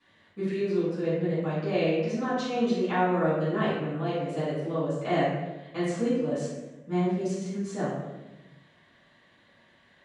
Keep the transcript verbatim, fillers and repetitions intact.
Refusal to admit it by day does not change the hour of the night when life is at its lowest ebb, and sleepless, man faces himself.